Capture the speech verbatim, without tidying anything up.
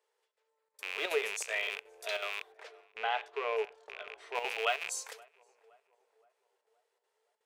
really insane um, macro and probe lens.